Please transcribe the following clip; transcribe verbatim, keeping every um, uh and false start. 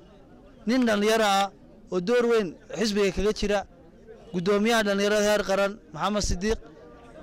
nin dhalinyaro ah oo door weyn xisbiga kaga jira gudoomiyaha dhalinyarada heer qaran Maxamed Sidiiq